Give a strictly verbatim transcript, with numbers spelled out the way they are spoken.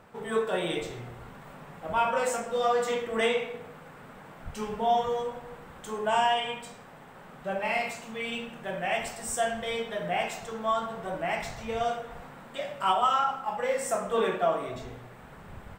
ઉપયોગ કરીએ છીએ. એમાં આપણે શબ્દો આવે છે today, tomorrow, tonight, the next week, the next Sunday, the next month, the next year કે આવા આપણે શબ્દો લેતા હોઈએ છીએ.